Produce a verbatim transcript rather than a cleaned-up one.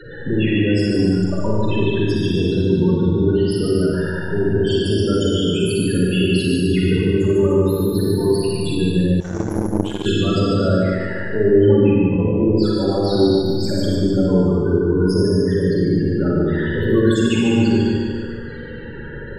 Byliśmy jasni, a odciąć jesteśmy do tego, bo to była historia. Też chcę zaznaczyć, że przez kilka miesięcy byliśmy taką formalną stolicą Polski, gdzie przeczytano tak, rządził obóz w pałacu, znacznie wydawał polecenie miesiące i tak dalej. Dlatego chcieliśmy uzyskać